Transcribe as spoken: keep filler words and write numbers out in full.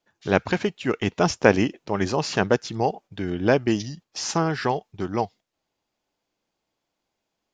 La préfecture est installée dans les anciens bâtiments de l'abbaye Saint-Jean de Laon.